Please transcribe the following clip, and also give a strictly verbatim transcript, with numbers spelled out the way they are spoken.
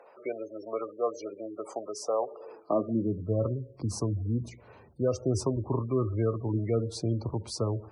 Apenas nos maravilhosos jardins da Fundação, à Avenida de Berna, que são devidos, e à extensão do corredor verde, ligando-se à interrupção